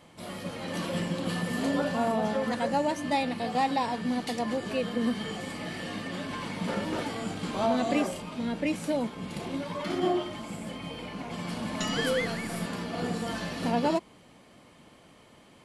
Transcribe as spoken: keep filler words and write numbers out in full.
Oh, nakagawas dahil nakagala ang mga taga-bukid. Mga pris, mga priso. Nakagawas